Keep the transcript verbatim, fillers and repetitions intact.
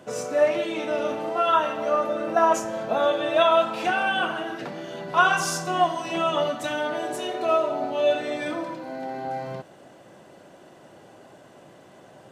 State of mind, you're the last of your kind. I stole your diamonds and gold. What are you?